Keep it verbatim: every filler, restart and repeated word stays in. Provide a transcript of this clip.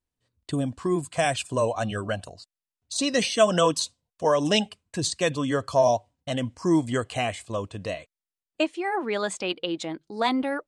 to improve cash flow on your rentals. See the show notes for a link to schedule your call and improve your cash flow today. If you're a real estate agent, lender,